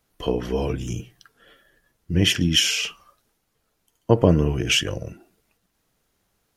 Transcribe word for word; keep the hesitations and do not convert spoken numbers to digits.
Powoli. Myślisz, opanujesz ją.